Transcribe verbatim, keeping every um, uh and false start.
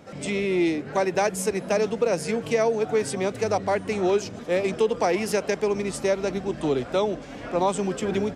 de qualidade sanitária do Brasil, que é o reconhecimento que a EDAPAR tem hoje é, em todo o país e até pelo Ministério da Agricultura. Então, para nós é um motivo de muito